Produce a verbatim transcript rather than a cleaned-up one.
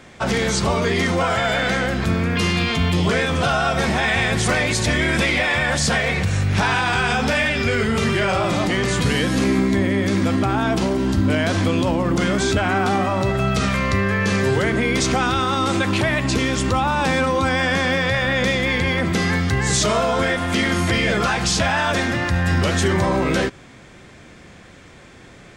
His holy word, with loving hands raised to the air, say hallelujah. It's written in the Bible that the Lord will shout when He's come to catch His bride away. So if you feel like shouting, but you won't let